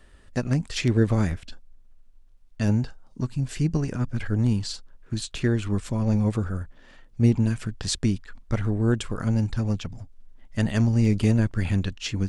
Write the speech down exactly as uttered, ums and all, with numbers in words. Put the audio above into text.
At length she revived, and, looking feebly up at her niece, whose tears were falling over her, made an effort to speak, but her words were unintelligible, and Emily again apprehended she was